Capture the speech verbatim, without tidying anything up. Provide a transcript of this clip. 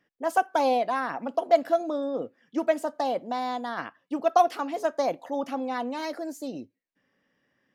แล้วสเตจอะมันต้องเป็นเครื่องมือยูเป็นสเตจแมนอะยูก็ต้องทำให้สเตจครูทำงานง่ายขึ้นสิ